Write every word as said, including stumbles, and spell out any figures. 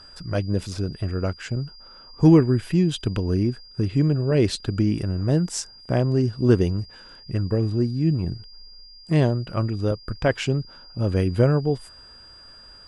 It's a magnificent introduction. Who would refuse to believe the human race to be an immense family living in brotherly union, and under the protection of a venerable